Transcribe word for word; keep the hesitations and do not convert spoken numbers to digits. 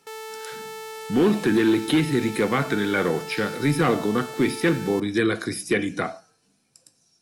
Molte delle chiese ricavate nella roccia risalgono a questi albori della cristianità.